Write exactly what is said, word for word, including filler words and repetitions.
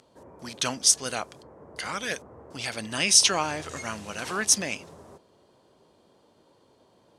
We don't split up. Got it. We have a nice drive around whatever it's made.